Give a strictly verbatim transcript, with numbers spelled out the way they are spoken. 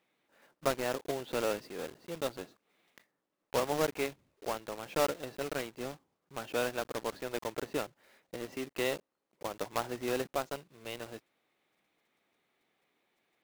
va a quedar un solo decibel. ¿Sí? Entonces, podemos ver que cuanto mayor es el ratio, mayor es la proporción de compresión. Es decir que cuantos más decibeles pasan, menos decibeles